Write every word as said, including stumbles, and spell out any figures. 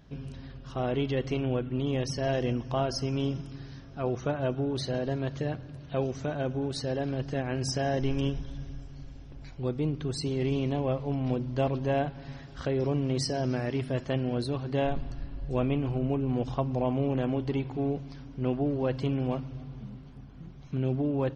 خارجة وابن يسار قاسم أو فأبو سلمة أو فأبو سلمة عن سالم وبنت سيرين وأم الدرداء خير النساء معرفة وزهدا ومنهم المخضرمون مدرك نبوة و نبوة